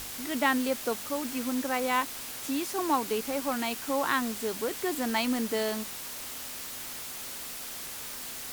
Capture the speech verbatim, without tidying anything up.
गोदान लेपटपखौ दिहुनग्राया थि समाव दैथायहरनायखौ आं जोबोद गोजोन्नाय मोनदों।